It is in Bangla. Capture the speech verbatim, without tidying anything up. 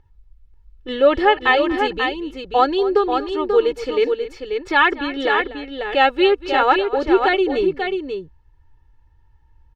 লোঢার আইনজীবী অনিন্দ মিত্র বলেছিলেন, চার বিড়লার ক্যাভিয়েট চাওয়ার অধিকারই নেই।